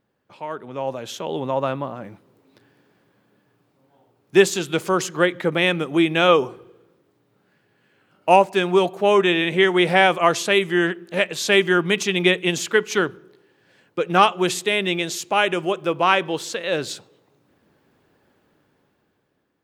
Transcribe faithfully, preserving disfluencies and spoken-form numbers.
heart and with all thy soul and with all thy mind. This is the first great commandment we know. Often we'll quote it, and here we have our Savior, Savior mentioning it in Scripture. But notwithstanding, in spite of what the Bible says,